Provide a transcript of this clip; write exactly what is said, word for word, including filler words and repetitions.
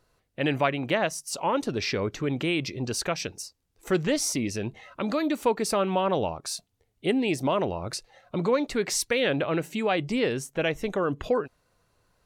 and inviting guests onto the show to engage in discussions. For this season, I'm going to focus on monologues. In these monologues, I'm going to expand on a few ideas that I think are important.